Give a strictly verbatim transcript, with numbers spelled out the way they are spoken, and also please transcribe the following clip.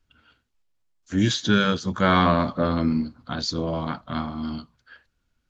Wüste sogar, ähm, also äh,